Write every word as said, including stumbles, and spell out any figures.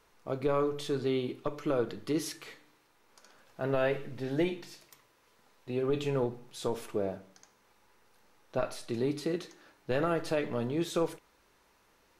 I go to the upload disk and I delete the original software. That's deleted. Then I take my new software